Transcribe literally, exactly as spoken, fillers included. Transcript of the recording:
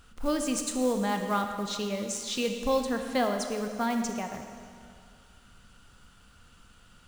Posy's tool mad romp that she is, she had pulled her fill as we reclined together.